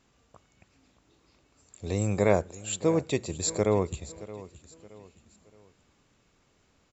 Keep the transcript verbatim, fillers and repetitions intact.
ленинград что вы тетя без караоке